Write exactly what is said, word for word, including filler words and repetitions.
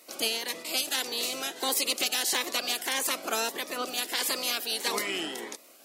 Rei da Mima, consegui pegar a chave da minha casa própria, pela minha casa, minha vida. Ui.